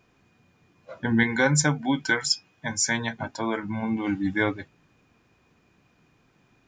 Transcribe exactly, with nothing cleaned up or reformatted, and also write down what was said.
En venganza, Butters enseña a todo el mundo el video de